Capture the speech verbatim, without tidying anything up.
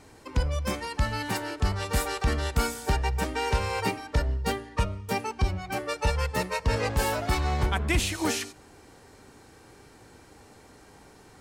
Ateş uç